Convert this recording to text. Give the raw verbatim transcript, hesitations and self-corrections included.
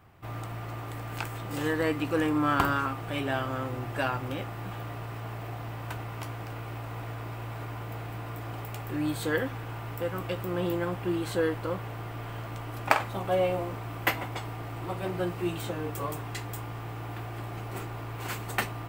Ready ko lang yung mga kailangang gamit. Tweezer. Pero ito mahinang tweezer to. Saan kaya yung magandang tweezer ko?